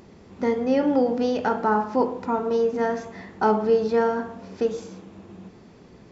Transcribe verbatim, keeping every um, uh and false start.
the new movie about food promises a visual feast